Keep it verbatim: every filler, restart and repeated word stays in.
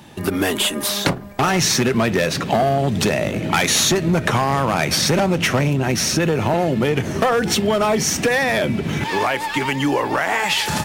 Dimensions. I sit at my desk all day. I sit in the car, I sit on the train, I sit at home. It hurts when I stand. Life giving you a rash?